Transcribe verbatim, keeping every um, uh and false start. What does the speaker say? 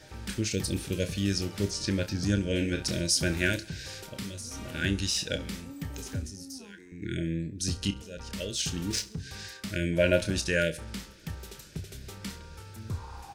Kultursturz und Fotografie so kurz thematisieren wollen mit äh, Sven Herd, was eigentlich ähm, das Ganze sozusagen ähm, sich gegenseitig ausschließt, ähm, weil natürlich der